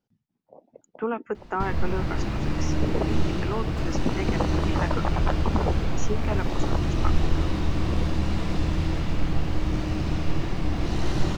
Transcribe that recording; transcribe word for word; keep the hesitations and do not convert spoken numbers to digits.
Tuleb võtta aega lõõgastuseks, liikide lootuses on tegemist millegagi, mis hingele kosmoses pakub.